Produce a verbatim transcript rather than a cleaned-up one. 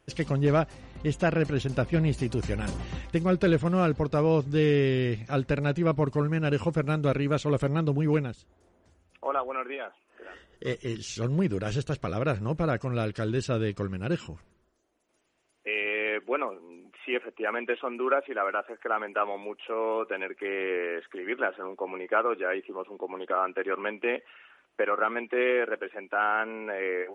que conlleva esta representación institucional. Tengo al teléfono al portavoz de Alternativa por Colmenarejo, Fernando Arribas. Hola, Fernando, muy buenas. Hola, buenos días. Eh, eh, son muy duras estas palabras, ¿no?, para con la alcaldesa de Colmenarejo. Eh, bueno, sí, efectivamente son duras y la verdad es que lamentamos mucho tener que escribirlas en un comunicado. Ya hicimos un comunicado anteriormente, pero realmente representan eh,